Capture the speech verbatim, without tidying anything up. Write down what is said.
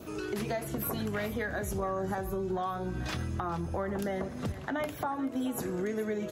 If you guys can see right here as well, it has a long um, ornament, and I found these really really